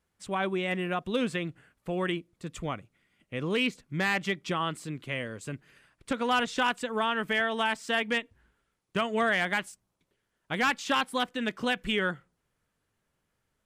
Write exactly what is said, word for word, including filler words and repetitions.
That's why we ended up losing forty to twenty. At least Magic Johnson cares. And I took a lot of shots at Ron Rivera last segment. Don't worry, I got I got shots left in the clip here.